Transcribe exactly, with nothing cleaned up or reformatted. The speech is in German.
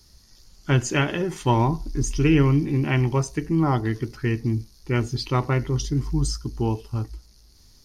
Als er elf war, ist Leon in einen rostigen Nagel getreten, der sich dabei durch den Fuß gebohrt hat.